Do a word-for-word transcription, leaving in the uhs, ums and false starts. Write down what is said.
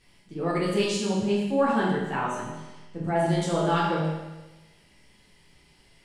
The organization will pay four hundred thousand dollars. The presidential inaugural